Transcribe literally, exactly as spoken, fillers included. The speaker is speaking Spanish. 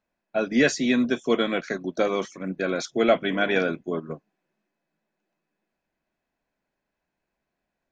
Al día siguiente fueron ejecutados frente a la escuela primaria del pueblo.